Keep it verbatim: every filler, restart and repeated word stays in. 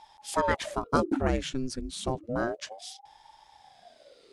so much for operations and submerges.